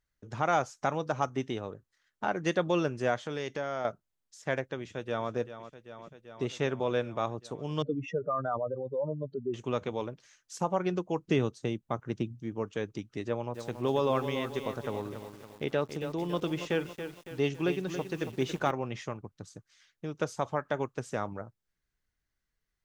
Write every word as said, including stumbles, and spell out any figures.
ধারা আছে তার মধ্যে হাত দিতেই হবে। আর যেটা বললেন যে আসলে এটা স্যাড একটা বিষয় যে আমাদের দেশের বলেন বা হচ্ছে উন্নত বিশ্বের কারণে আমাদের মতো অনুন্নত দেশগুলোকে বলেন সাফার কিন্তু করতেই হচ্ছে এই প্রাকৃতিক বিপর্যয়ের দিক দিয়ে। যেমন হচ্ছে গ্লোবাল ওয়ার্মিং এর যে কথাটা বললেন, এটা হচ্ছে কিন্তু উন্নত বিশ্বের দেশগুলোই কিন্তু সবচেয়ে বেশি কার্বন নিঃসরণ করতেছে, কিন্তু তার সাফারটা করতেছে আমরা।